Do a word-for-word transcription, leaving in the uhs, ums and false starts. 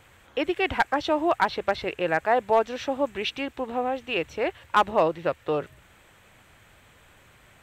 এদিকে ঢাকাসহ আশেপাশের এলাকায় বজ্রসহ বৃষ্টির পূর্বাভাস দিয়েছে আবহাওয়া অধিদপ্তর।